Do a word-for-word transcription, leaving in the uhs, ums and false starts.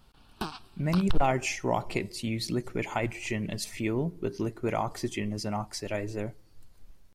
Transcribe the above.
Many large rockets use liquid hydrogen as fuel, with liquid oxygen as an oxidizer.